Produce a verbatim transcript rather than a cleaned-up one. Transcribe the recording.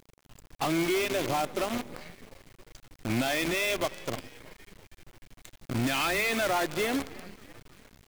अंगेन घात्रम नयने वक्त्रम न्यायेन राज्यम